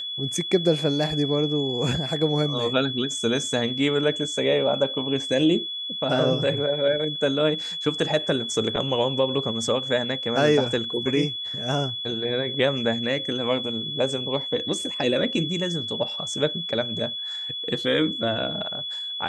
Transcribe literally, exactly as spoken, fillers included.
ونسيت كبده الفلاح دي برضو حاجه مهمه اه يعني. بالك لسه لسه هنجيب، يقول لك لسه جاي بعدك كوبري ستانلي. اه. فعندك بقى فاهم انت اللي هو إيه؟ شفت الحته اللي اللي كان مروان بابلو كان مصور فيها هناك كمان اللي تحت ايوه الكوبري. فري اه. اللي هناك جامده هناك، اللي برضه لازم نروح في، بص الحي الاماكن دي لازم تروحها، سيبك من الكلام ده. فاهم ف